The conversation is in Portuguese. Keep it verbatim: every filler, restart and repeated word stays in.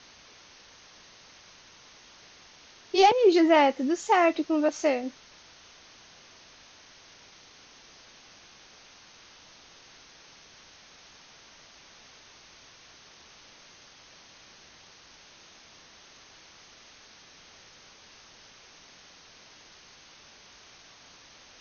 E aí, José, tudo certo com você?